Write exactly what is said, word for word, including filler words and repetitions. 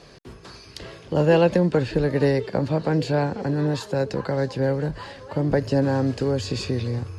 L'Adela té un perfil grec, em fa pensar en una estàtua que vaig veure quan vaig anar amb tu a Sicília.